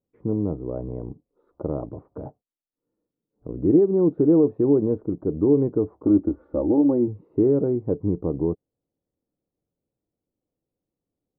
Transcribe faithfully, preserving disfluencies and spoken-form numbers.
названием Скрабовка. В деревне уцелело всего несколько домиков, крытых соломой, серой от непогоды.